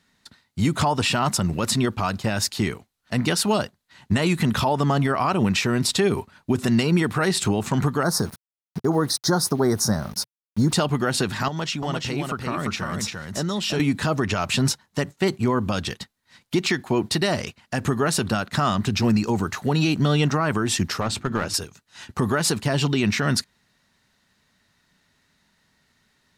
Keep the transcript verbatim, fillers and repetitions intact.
You call the shots on what's in your podcast queue. And guess what? Now you can call them on your auto insurance too with the Name Your Price tool from Progressive. It works just the way it sounds. You tell Progressive how much you want to pay for car insurance, and they'll show you coverage options that fit your budget. Get your quote today at Progressive dot com to join the over twenty-eight million drivers who trust Progressive. Progressive Casualty Insurance